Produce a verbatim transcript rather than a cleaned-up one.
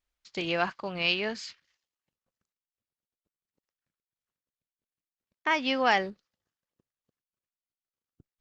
¿Te llevas con ellos? Ah, yo igual.